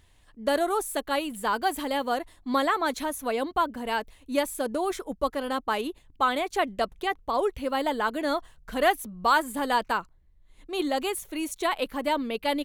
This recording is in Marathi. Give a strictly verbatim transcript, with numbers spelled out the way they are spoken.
दररोज सकाळी जागं झाल्यावर मला माझ्या स्वयंपाकघरात या सदोष उपकरणापायी पाण्याच्या डबक्यात पाऊल ठेवायला लागणं खरंच बास झालं आता. मी लगेच फ्रीजच्या एखाद्या मेकॅनिकला